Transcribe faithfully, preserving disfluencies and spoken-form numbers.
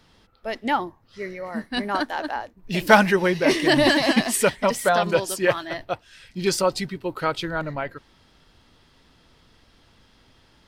But no, here you are. You're not that bad. You Thank found you. your way back in. You somehow just found stumbled us. upon yeah. it. You just saw two people crouching around a microphone.